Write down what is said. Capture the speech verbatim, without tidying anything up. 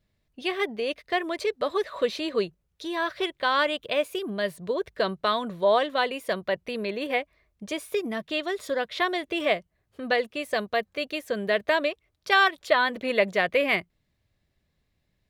यह देख कर मुझे बहुत खुशी हुई कि आख़िरकार एक ऐसी मज़बूत कम्पाउंड वॉल वाली संपत्ति मिली है जिससे न केवल सुरक्षा मिलती है बल्कि संपत्ति की सुंदरता में चार चाँद भी लग जाते हैं।